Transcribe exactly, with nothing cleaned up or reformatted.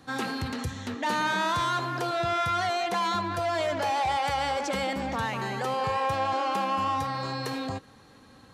Đám cưới, đám cưới về trên thành đô.